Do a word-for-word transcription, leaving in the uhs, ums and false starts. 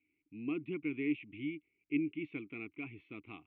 مدھیہ پردیش بھی ان کی سلطنت کا حصہ تھا۔